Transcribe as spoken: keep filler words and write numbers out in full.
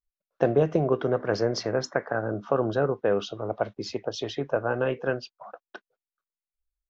També ha tingut una presència destacada en fòrums europeus sobre la participació ciutadana i transport.